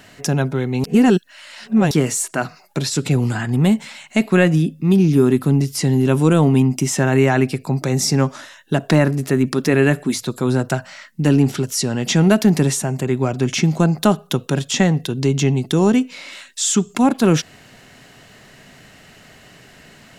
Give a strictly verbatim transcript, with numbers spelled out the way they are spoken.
Bremen. In realtà la richiesta pressoché unanime è quella di migliori condizioni di lavoro e aumenti salariali che compensino la perdita di potere d'acquisto causata dall'inflazione. C'è un dato interessante riguardo: il cinquantotto per cento dei genitori supporta lo